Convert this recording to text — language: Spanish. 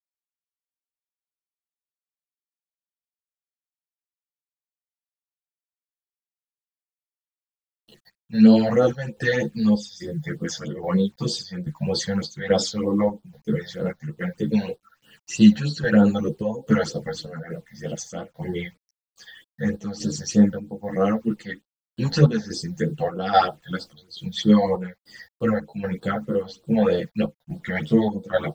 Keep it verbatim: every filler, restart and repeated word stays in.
No, realmente no se siente pues algo bonito, se siente como si uno estuviera solo, como te mencioné anteriormente, como si yo estuviera dándolo todo, pero esa persona ya no quisiera estar conmigo. Entonces se siente un poco raro porque muchas veces intento hablar, que las cosas funcionen, pero me comunicar, pero es como de, no, como que me choco contra la